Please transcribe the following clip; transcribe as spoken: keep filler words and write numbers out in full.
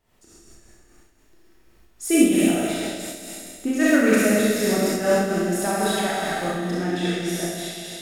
Senior fellowships. These are for researchers who want to build an established track record in dementia research.